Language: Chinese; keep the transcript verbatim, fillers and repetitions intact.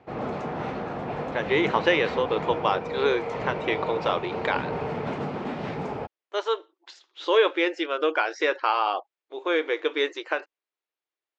感觉好像也说得通吧，就是看天空找灵感。但是所有编辑们都感谢他，不会每个编辑看